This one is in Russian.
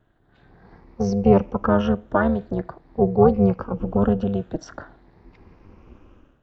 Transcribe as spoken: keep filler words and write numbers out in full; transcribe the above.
сбер покажи памятник угодник в городе липецк